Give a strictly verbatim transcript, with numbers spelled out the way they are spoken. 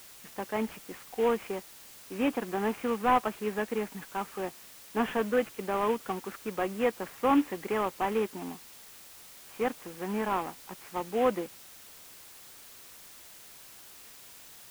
стаканчики с кофе. Ветер доносил запахи из окрестных кафе. Наша дочь кидала уткам куски багета, солнце грело по-летнему. Сердце замирало от свободы